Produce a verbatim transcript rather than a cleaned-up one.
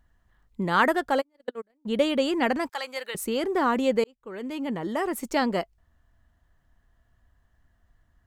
நாடகக் கலைஞர்களுடன் இடையிடையே நடனக் கலைஞர்கள் சேர்ந்து ஆடியதை குழந்தைங்க நல்லா ரசிச்சாங்க.